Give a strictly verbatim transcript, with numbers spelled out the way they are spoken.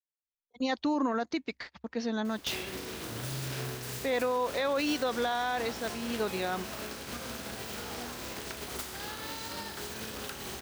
Tenía turno, la típica, porque es en la noche. Pero he oído hablar, he sabido, digamos.